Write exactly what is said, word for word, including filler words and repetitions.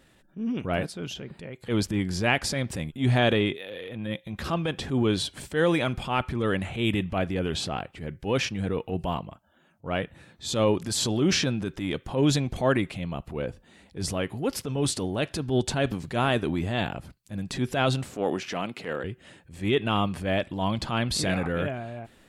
Mm, right? That's an interesting take. It was the exact same thing. You had a an incumbent who was fairly unpopular and hated by the other side. You had Bush and you had Obama, right? So the solution that the opposing party came up with is like, what's the most electable type of guy that we have? And in two thousand four, it was John Kerry, Vietnam vet, longtime senator. Yeah, yeah, yeah.